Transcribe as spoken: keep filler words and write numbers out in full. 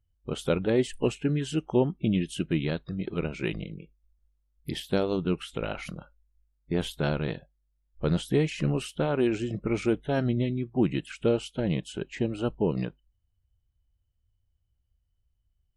восторгаясь острым языком и нелицеприятными выражениями. И стало вдруг страшно. Я старая. По-настоящему старая, жизнь прожита, меня не будет. Что останется? Чем запомнят?